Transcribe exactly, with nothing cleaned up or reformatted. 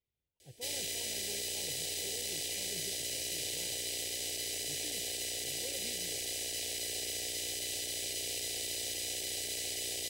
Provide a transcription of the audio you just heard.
I thought I found my way out of this old and stubborn difficulty at last. You see, one of these years.